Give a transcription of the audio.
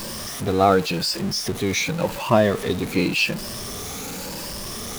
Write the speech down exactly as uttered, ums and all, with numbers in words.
the largest institution of higher education.